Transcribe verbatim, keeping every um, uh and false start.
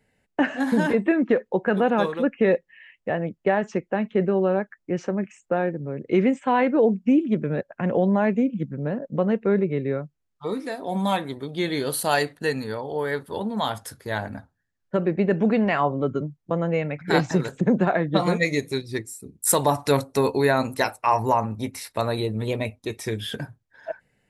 Dedim ki o kadar Çok doğru. haklı ki yani gerçekten kedi olarak yaşamak isterdim böyle. Evin sahibi o değil gibi mi? Hani onlar değil gibi mi? Bana hep öyle geliyor. Öyle onlar gibi giriyor, sahipleniyor. O ev onun artık yani. Tabii bir de bugün ne avladın? Bana ne yemek Ha, evet. vereceksin der Bana gibi. ne getireceksin? Sabah dörtte uyan, git avlan, git bana gelme yemek getir.